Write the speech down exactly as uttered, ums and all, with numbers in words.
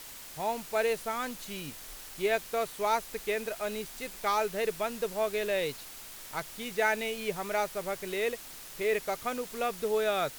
हम परेशान छी किएक तँ स्वास्थ्य केन्द्र अनिश्चित काल धरि बन्द भऽ गेल अछि आ की जाने ई हमरा सभक लेल फेर कखन उपलब्ध होयत।